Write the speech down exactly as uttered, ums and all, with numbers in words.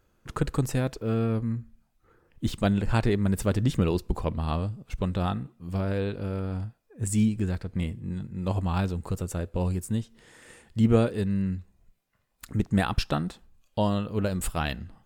Konzert, ähm, ich meine Karte eben meine zweite nicht mehr losbekommen habe, spontan, weil äh, sie gesagt hat, nee, nochmal, so in kurzer Zeit brauche ich jetzt nicht. Lieber in mit mehr Abstand und, oder im Freien.